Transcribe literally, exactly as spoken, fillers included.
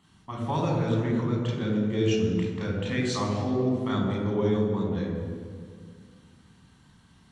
My father has recollected an engagement that takes our whole family away on Monday.